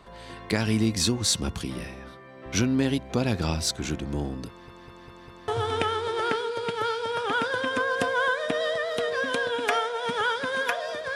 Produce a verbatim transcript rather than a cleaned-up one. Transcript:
car il exauce ma prière. Je ne mérite pas la grâce que je demande.